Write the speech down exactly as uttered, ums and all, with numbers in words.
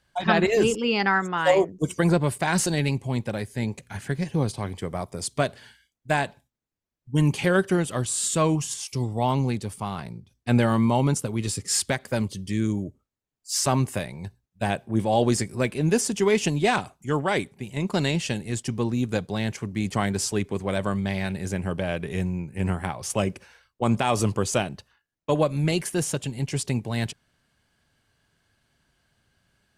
completely in our minds. So, which brings up a fascinating point that I think, I forget who I was talking to about this, but that when characters are so strongly defined and there are moments that we just expect them to do something that we've always, like in this situation, yeah, you're right. The inclination is to believe that Blanche would be trying to sleep with whatever man is in her bed in, in her house, like one thousand percent. But what makes this such an interesting Blanche